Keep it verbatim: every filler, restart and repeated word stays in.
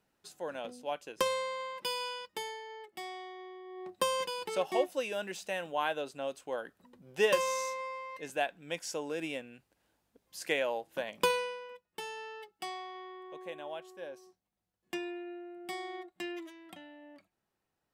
four notes. Watch this. So hopefully you understand why those notes work. This is that Mixolydian scale thing. Okay, now watch this.